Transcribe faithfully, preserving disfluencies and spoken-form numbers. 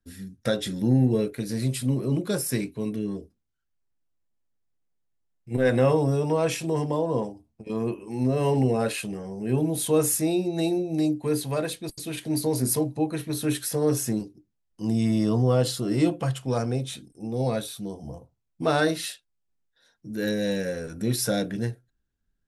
tá de lua, quer dizer, a gente não, eu nunca sei quando. Não é não, eu não acho normal não. Eu não, não acho não. Eu não sou assim, nem, nem conheço várias pessoas que não são assim. São poucas pessoas que são assim. E eu não acho, eu particularmente não acho normal. Mas é, Deus sabe, né?